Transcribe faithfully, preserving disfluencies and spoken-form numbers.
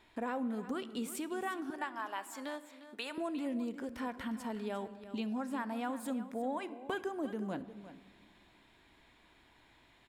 रावनोबो एसेबो रां होनाङालासिनो बे मन्दिरनि गोथार थानसालियाव लिंहरजानायाव जों बयबो गोमोदोंमोन।